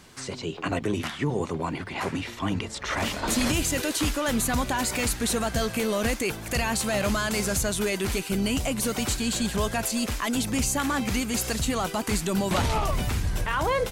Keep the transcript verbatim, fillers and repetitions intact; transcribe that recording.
City, and I believe you're the one who can help me find its treasure. Příběh se točí kolem samotářské spisovatelky Lorety, která své romány zasazuje do těch nejexotičtějších lokací, aniž by sama kdy vystrčila paty z domova. Alan?